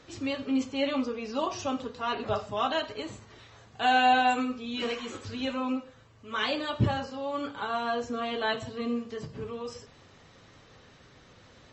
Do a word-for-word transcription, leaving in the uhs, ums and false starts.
Ministerium sowieso schon total überfordert ist, ähm, die Registrierung meiner Person als neue Leiterin des Büros